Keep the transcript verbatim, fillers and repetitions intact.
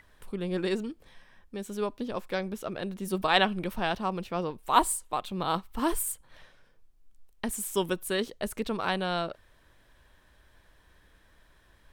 Frühling gelesen. Mir ist das überhaupt nicht aufgegangen, bis am Ende die so Weihnachten gefeiert haben. Und ich war so, was? Warte mal, was? Es ist so witzig. Es geht um eine